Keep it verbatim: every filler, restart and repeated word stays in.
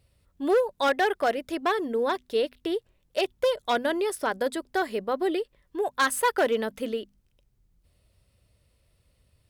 ମୁଁ ଅର୍ଡର କରିଥିବା ନୂଆ କେକ୍‌ଟି ଏତେ ଅନନ୍ୟ ସ୍ୱାଦଯୁକ୍ତ ହେବ ବୋଲି ମୁଁ ଆଶା କରି ନ ଥିଲି!